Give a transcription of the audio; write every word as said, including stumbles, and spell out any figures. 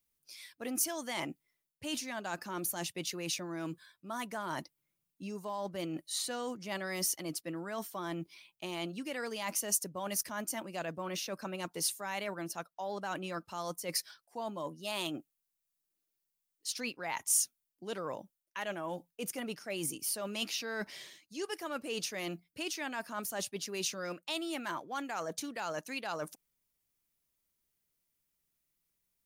But until then, patreon.com slash Bitchuation Room. My God, you've all been so generous and it's been real fun. And you get early access to bonus content. We got a bonus show coming up this Friday. We're going to talk all about New York politics, Cuomo, Yang, street rats, literal. I don't know. It's going to be crazy. So make sure you become a patron. Patreon.com slash Bitchuation Room. Any amount, one dollar, two dollars, three dollars.